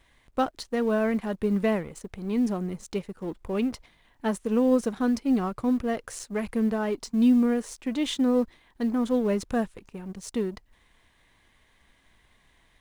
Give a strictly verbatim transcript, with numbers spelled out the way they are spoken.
But there were and had been various opinions on this difficult point, as the laws of hunting are complex, recondite, numerous, traditional, and not always perfectly understood.